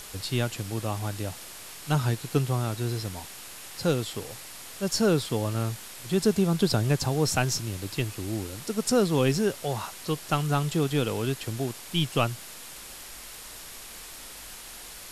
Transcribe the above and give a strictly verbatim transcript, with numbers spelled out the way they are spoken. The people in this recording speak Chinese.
冷气要全部都要换掉。那还有一个更重要的就是什么？厕所。那厕所呢？我觉得这地方最少应该超过三十年的建筑物了。这个厕所也是哇，都脏脏旧旧的，我就全部地砖。